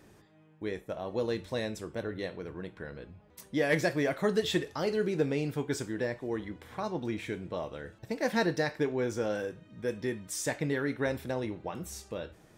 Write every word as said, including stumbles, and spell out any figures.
with uh, well-laid plans, or better yet, with a Runic Pyramid. Yeah, exactly. A card that should either be the main focus of your deck, or you probably shouldn't bother. I think I've had a deck that was uh, that did secondary Grand Finale once, but